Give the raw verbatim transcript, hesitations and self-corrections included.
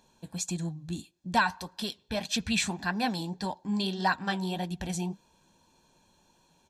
questi dubbi, dato che percepisce un cambiamento nella maniera di presentare